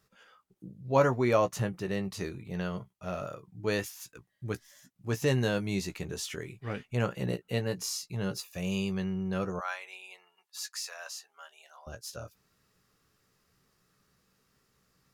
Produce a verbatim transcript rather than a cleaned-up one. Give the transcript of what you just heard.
what are we all tempted into, you know, uh, with, with, within the music industry, right? You know, and it, and it's, you know, it's fame and notoriety and success and money and all that stuff.